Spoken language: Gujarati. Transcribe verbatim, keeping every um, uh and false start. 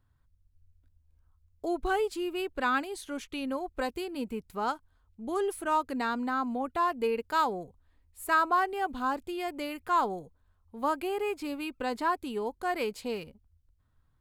ઉભયજીવી પ્રાણીસૃષ્ટિનું પ્રતિનિધિત્વ બુલફ્રોગ નામના મોટા દેડકાઓ, સામાન્ય ભારતીય દેડકાઓ વગેરે જેવી પ્રજાતિઓ કરે છે.